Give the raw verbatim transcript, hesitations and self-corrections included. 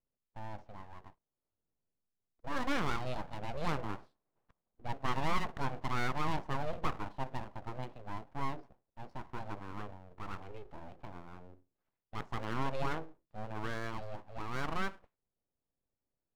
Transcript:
es la guerra. No, nada, digo, que debíamos de perder contra Arabia Saudita, por suerte no tocó México después. Eso fue como, bueno, un caramelito, ¿viste? Como la zanahoria que uno va y, y agarra.